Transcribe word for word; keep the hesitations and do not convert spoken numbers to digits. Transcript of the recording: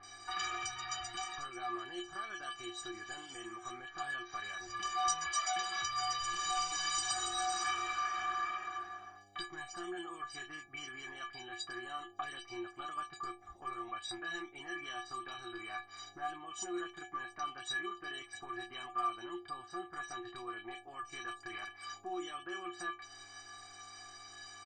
Programmani Pragadagi stüdyodan men Muhammed Tahir Alfaryan. Türkmenistan bilen Orsiýada bir-birini ýakynlaşdyrýan aýratynlyklar gaty köp. Olaryň başynda hem energiýa sowdasy durýar. Ma'lum bolşuna görä Türkmenistan daşary ýurtlara eksport edýän gazynyň doksan prosent töweregini Orsiýada aktarýar. Bu ýagdaý bolsa